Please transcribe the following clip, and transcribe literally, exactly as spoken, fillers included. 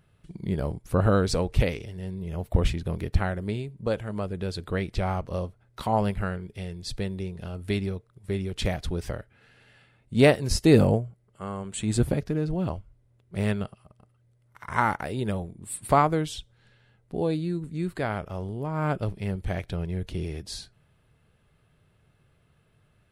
you know, for her is okay. And then, you know, of course, she's going to get tired of me. But her mother does a great job of calling her and, and spending uh, video video chats with her. Yet and still, um, she's affected as well. And I, you know, fathers, boy, you you've got a lot of impact on your kids.